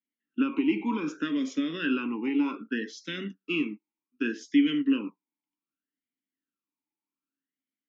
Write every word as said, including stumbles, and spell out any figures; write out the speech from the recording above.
La película está basada en la novela The Stand-In de Steven Blum.